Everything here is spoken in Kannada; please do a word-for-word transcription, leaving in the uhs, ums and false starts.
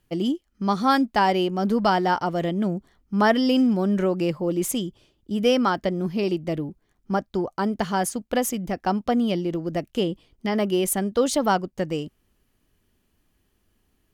ಮಹಾನ್ ತಾರೆ ಮಧುಬಾಲ ಅವರನ್ನು ಮರ್ಲಿನ್ ಮೊನ್ರೋಗೆ ಹೋಲಿಸಿ ಇದೇ ಮಾತನ್ನು ಹೇಳಿದ್ದರು ಮತ್ತು ಅಂತಹ ಸುಪ್ರಸಿದ್ಧ ಕಂಪನಿಯಲ್ಲಿರುವುದಕ್ಕೆ ನನಗೆ ಸಂತೋಷವಾಗುತ್ತದೆ.